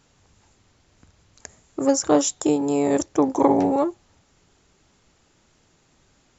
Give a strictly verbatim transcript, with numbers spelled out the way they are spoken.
возрождение эртугрула